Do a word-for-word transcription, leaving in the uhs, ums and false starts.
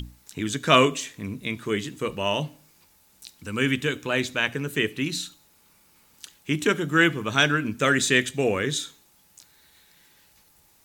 he was a coach in, in collegiate football. The movie took place back in the fifties. He took a group of one hundred thirty-six boys,